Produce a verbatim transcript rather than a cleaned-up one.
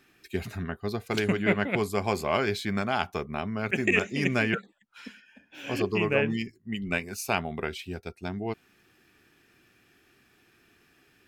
kértem meg hazafelé, hogy ő meg hozza haza, és innen átadnám, mert innen, innen jön az a dolog, innen. Ami minden, számomra is hihetetlen volt.